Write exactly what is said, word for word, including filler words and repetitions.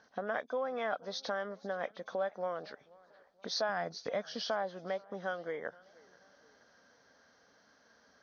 I'm not going out this time of night to collect laundry. Besides, the exercise would make me hungrier.